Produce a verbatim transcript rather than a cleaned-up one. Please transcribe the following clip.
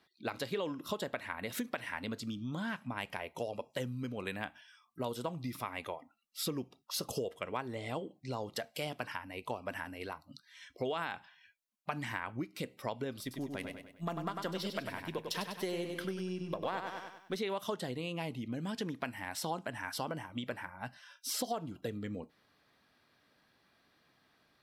หลังจากที่เราเข้าใจปัญหาเนี่ยซึ่งปัญหาเนี่ยมันจะมีมากมายก่ายกองแบบเต็มไปหมดเลยนะฮะเราจะต้อง define ก่อนสรุปสโคปก่อนว่าแล้วเราจะแก้ปัญหาไหนก่อนปัญหาไหนหลังเพราะว่าปัญหา wicked problem ที่พูดไปเนี่ยมันมักจะไม่ใช่ปัญหาที่แบบชัดเจนคลีนแบบว่าไม่ใช่ว่าเข้าใจได้ง่ายๆดีมันมักจะมีปัญหาซ้อนปัญหาซ้อนปัญหามีปัญหาซ่อนอยู่เต็มไปหมด